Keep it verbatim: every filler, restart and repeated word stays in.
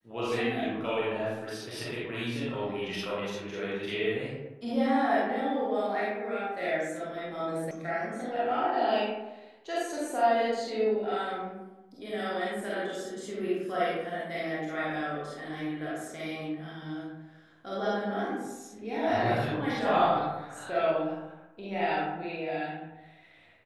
Was it you were going there for a specific reason, or were you just going to enjoy the journey? Yeah, no, well, I grew up there, so my mom has some friends and whatnot, and I just decided to, um, you know, instead of just a two-week flight kinda thing, I'd drive out, and I ended up staying, uh, eleven months. Yeah, and I eleven took my months, wow. dog. So, yeah, we, uh